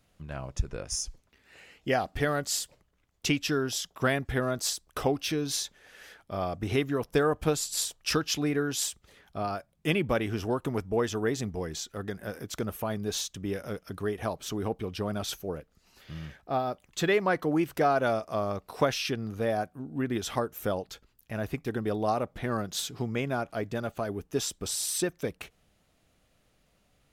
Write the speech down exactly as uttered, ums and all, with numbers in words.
now to this. Yeah, parents, teachers, grandparents, coaches, uh, behavioral therapists, church leaders, uh, anybody who's working with boys or raising boys, are gonna, uh, it's going to find this to be a, a great help. So we hope you'll join us for it. Mm. Uh, today, Michael, we've got a, a question that really is heartfelt, and I think there are going to be a lot of parents who may not identify with this specific